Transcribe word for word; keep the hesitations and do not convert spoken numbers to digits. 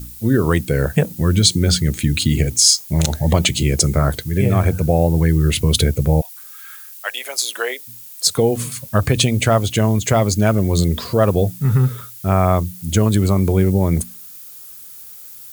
we were right there. Yep. We're just missing a few key hits. Well, a bunch of key hits, in fact. We did yeah. not hit the ball the way we were supposed to hit the ball. Our defense was great. Scove, our pitching, Travis Jones, Travis Nevin was incredible. Mm-hmm. Uh, Jonesy was unbelievable. And